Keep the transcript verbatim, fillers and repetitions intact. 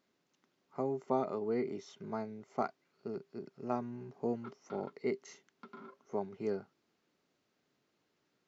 How Far away IS Man Fatt Lam Home For Aged from here